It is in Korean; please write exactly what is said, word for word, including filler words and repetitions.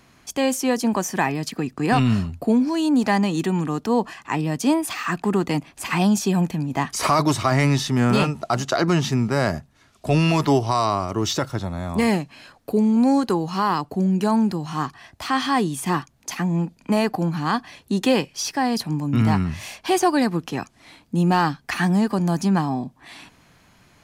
시대에 쓰여진 것으로 알려지고 있고요. 음. 공후인이라는 이름으로도 알려진 사구로 된 사행시 형태입니다. 사구 사행시면 네. 아주 짧은 시인데 공무도화로 시작하잖아요. 네. 공무도화, 공경도화, 타하이사, 장내공하 이게 시가의 전부입니다. 음. 해석을 해볼게요. 니마 강을 건너지 마오.